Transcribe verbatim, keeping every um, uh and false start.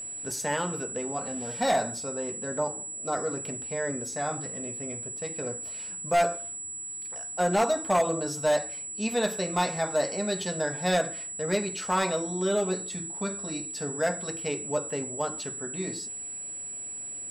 the sound that they want in their head, so they they don't not really comparing the sound to anything in particular. But another problem is that even if they might have that image in their head, they may be trying a little bit too quickly to replicate what they want to produce.